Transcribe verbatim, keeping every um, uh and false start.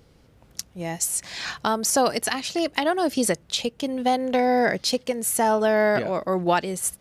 Yes. Um, so it's actually, I don't know if he's a chicken vendor or chicken seller yeah. or, or what is